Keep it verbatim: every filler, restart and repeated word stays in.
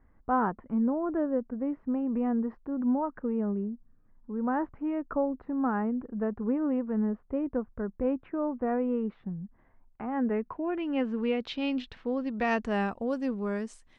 But in order that this may be understood more clearly, we must here call to mind that we live in a state of perpetual variation, and according as we are changed for the better or the worse,